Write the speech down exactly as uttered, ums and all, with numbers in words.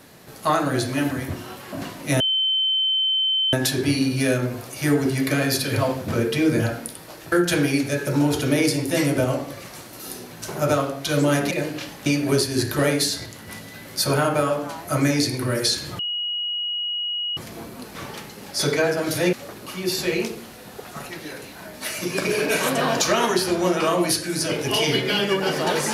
honor his memory, and, and to be um, here with you guys to help uh, do that. It occurred to me that the most amazing thing about about uh, my deacon, he was his grace. So how about Amazing Grace? So guys, I'm thinking, can you see? The drummer's the one that always screws up the key.